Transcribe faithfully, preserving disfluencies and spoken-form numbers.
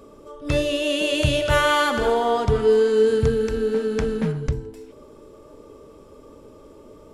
見守る